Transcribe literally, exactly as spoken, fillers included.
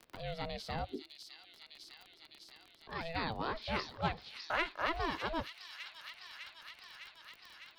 Use any soap? Oh, you gotta wash? Yeah, look, I, I'm a, I'm a